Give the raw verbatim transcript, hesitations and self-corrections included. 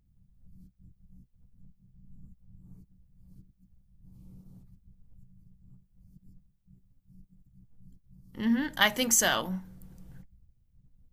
Hmm, I think so.